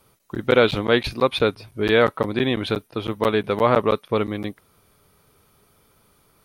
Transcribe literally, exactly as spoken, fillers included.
Kui peres on väiksed lapsed või eakamad inimesed, tasub valida vaheplatvormi ning